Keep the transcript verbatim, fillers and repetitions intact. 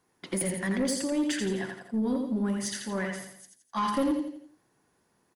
is an understory tree of cool, moist forests, often